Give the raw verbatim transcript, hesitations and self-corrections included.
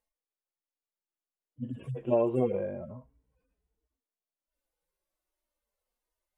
Gitmek lazım oraya ya.